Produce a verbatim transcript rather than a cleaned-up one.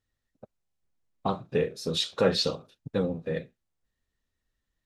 あって、そう、しっかりした建物で、